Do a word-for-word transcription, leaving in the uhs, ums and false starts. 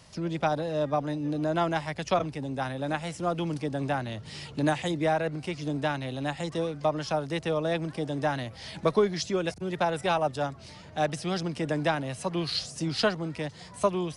سنووری بابڵێن ناو ناحەکە چوار بنکە دەنگدان هەیە لە ناحەی سینەوە دوو بنکەی دەنگدان هەیە لە ناحەی بیارە بنکێکی دەنگدان هەیە لە ناحەی بابڵێن شار دێتەوە وڵا یەک بنکەی دەنگدان هەیە بە کۆی گشتیەوە لە سنووری پارێزگای هەڵەبجە بیست و هەشت بنکەی دەنگدان هەیە سەد و سی و شەش بنکە سەد و